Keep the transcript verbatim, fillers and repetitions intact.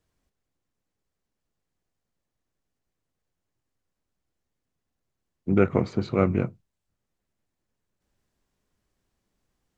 D'accord, ce sera bien.